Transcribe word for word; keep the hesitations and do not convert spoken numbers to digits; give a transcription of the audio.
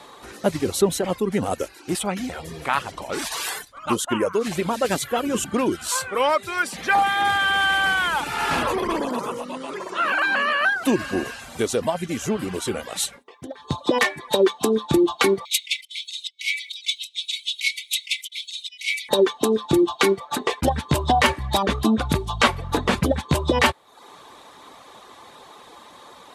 A diversão será turbinada. Isso aí é um caracol. Dos criadores de Madagascar e os Croods. Prontos, já! Turbo, dezenove de julho nos cinemas.